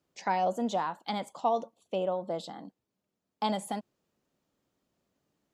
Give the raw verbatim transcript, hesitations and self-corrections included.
Trials in Jeff, and it's called Fatal Vision. And essentially,